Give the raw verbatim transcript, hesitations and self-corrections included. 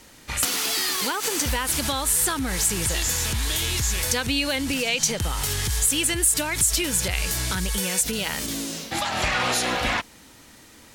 Welcome to basketball summer season. This is amazing. W N B A tip-off. Season starts Tuesday on E S P N.